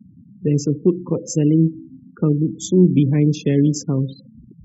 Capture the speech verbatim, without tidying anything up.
There is a food court selling Kalguksu behind Sherry's house.